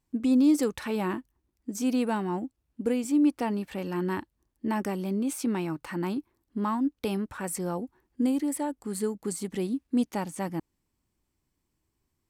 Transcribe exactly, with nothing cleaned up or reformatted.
बिनि जौथाइया जिरीबामआव ब्रैजि मिटारनिफ्राय लाना नागालेण्डनि सीमायाव थानाय माउन्ट टेम्प हाजोआव नैरोजा गुजौ गुजिब्रै मिटार जागोन।